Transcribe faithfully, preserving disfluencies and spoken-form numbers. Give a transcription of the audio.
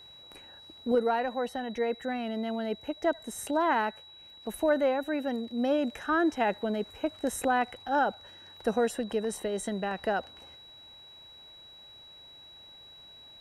would ride a horse on a draped rein, and then when they picked up the slack, before they ever even made contact, when they picked the slack up, the horse would give his face and back up.